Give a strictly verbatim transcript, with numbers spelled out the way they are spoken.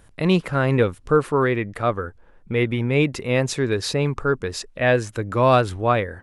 Any kind of perforated cover may be made to answer the same purpose as the gauze wire.